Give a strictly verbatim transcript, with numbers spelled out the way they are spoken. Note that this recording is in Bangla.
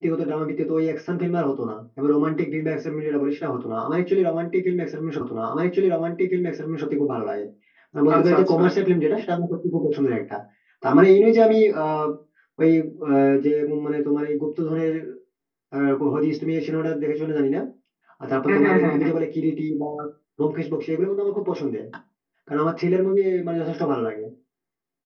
ব্যক্তিগত ড্রামা ভিত্তিক, তো ওই অ্যাকশন ফিল্ম আর হতো না। এবার রোমান্টিক ফিল্ম অ্যাকশন ফিল্ম যেটা বলিস না, হতো না। আমার actually romantic film action film হতো না আমার actually romantic film action film সত্যি খুব ভালো লাগে। মানে বলতে আচ্ছা পারি যে আচ্ছা। কমার্শিয়াল ফিল্ম যেটা, সেটা আমার সত্যি খুব পছন্দের একটা। তার মানে এই নয় যে আমি আহ ওই আহ, যে মানে তোমার এই গুপ্তধনের আহ, হদিস, তুমি এই সিনেমাটা দেখেছো না জানি না। আর তারপর হ্যাঁ তোমার হ্যাঁ হ্যাঁ হিন্দিতে হ্যাঁ। যে বলে কিরিটি বা ব্যোমকেশ বক্সী, এগুলো কিন্তু আমার খুব পছন্দের। কারণ আমার থ্রিলার মুভি মানে যথেষ্ট ভালো লাগে।